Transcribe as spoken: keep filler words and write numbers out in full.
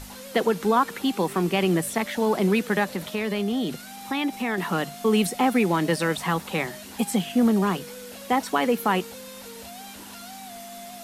that would block people from getting the sexual and reproductive care they need. Planned Parenthood believes everyone deserves health care. It's a human right. That's why they fight